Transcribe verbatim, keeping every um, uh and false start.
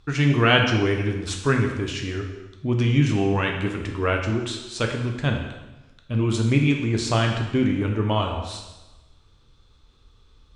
Pershing graduated in the spring of this year with the usual rank given to graduates, second lieutenant, and was immediately assigned to duty under Miles.